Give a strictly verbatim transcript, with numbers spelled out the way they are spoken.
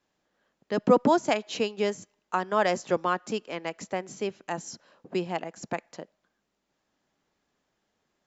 the proposed changes are not as dramatic and extensive as we had expected